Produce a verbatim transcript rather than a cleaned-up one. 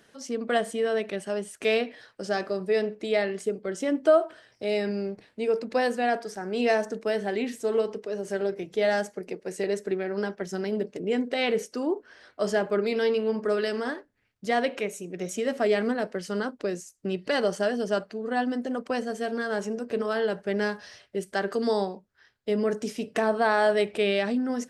Siempre ha sido de que, ¿sabes qué? O sea, confío en ti al cien por ciento. Em, digo, tú puedes ver a tus amigas, tú puedes salir solo, tú puedes hacer lo que quieras porque pues eres primero una persona independiente, eres tú. O sea, por mí no hay ningún problema. Ya de que si decide fallarme la persona, pues ni pedo, ¿sabes? O sea, tú realmente no puedes hacer nada. Siento que no vale la pena estar como eh, mortificada de que, ay, no, es